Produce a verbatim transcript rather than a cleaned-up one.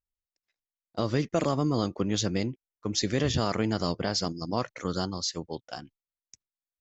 El vell parlava malenconiosament, com si vera ja la ruïna del braç amb la mort rodant al seu voltant.